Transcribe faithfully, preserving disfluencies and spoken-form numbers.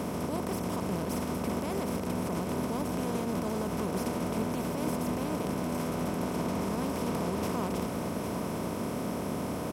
Focus partners to benefit from a twelve billion dollars boost to defense spending. Nine people charged